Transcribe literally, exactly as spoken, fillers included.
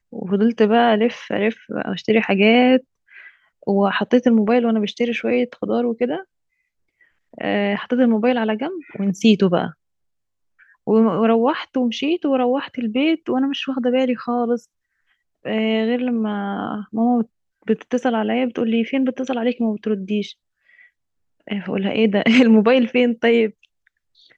وفضلت بقى الف الف اشتري حاجات. وحطيت الموبايل وانا بشتري شوية خضار وكده. آه، حطيت الموبايل على جنب ونسيته بقى. وروحت ومشيت وروحت البيت وانا مش واخدة بالي خالص. آه، غير لما ماما بتتصل عليا بتقول لي فين، بتتصل عليك ما بترديش. آه، فاقولها ايه ده الموبايل فين طيب.